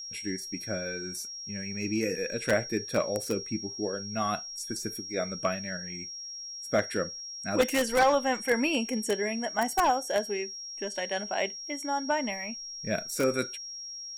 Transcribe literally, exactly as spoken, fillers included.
introduced because, you know, you may be attracted to also people who are not specifically on the binary spectrum. Now, Which is relevant for me, considering that my spouse, as we've just identified, is non-binary. Yeah, so the